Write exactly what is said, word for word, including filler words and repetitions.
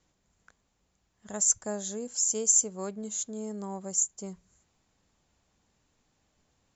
расскажи все сегодняшние новости